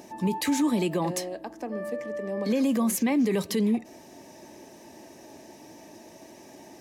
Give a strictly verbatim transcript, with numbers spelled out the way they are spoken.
mais toujours élégantes. L'élégance même de leur tenue